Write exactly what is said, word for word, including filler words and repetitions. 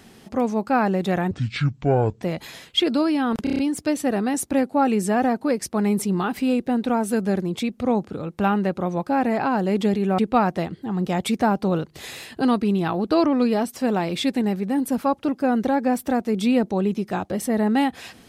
provoca alegeri anticipate și doi a împins P S R M spre coalizarea cu exponenții mafiei pentru a zădărnici propriul plan de provocare a alegerilor anticipate. Am încheiat citatul. În opinia autorului, astfel a ieșit în evidență faptul că întreaga strategie politică a P S R M